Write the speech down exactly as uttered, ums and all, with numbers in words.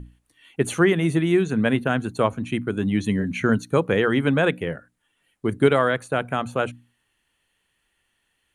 It's free and easy to use, and many times it's often cheaper than using your insurance copay or even Medicare. With GoodRx dot com slash